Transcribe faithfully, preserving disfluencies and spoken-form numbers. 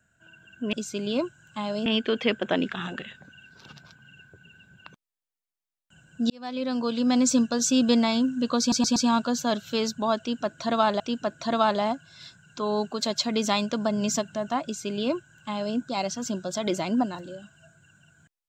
इसीलिए आए हुए नहीं तो थे, पता नहीं कहाँ गए। ये वाली रंगोली मैंने सिंपल सी बनाई बिकॉज यहाँ का सरफेस बहुत ही पत्थर वाला ही पत्थर वाला है, तो कुछ अच्छा डिज़ाइन तो बन नहीं सकता था, इसीलिए आए हुए प्यारा सा सिंपल सा डिज़ाइन बना लिया।